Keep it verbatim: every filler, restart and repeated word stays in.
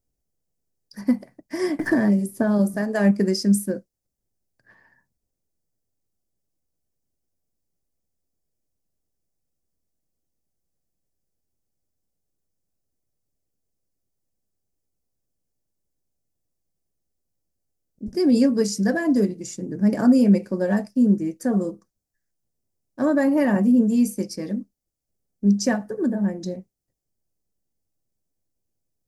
Ay, sağ ol, sen de arkadaşımsın. Değil mi? Yılbaşında ben de öyle düşündüm. Hani ana yemek olarak hindi, tavuk. Ama ben herhalde hindiyi seçerim. Hiç yaptın mı daha önce?